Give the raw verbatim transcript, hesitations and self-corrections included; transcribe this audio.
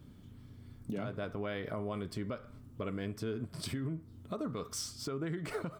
Yeah, uh, that the way I wanted to, but but I'm into two other books. So there you go.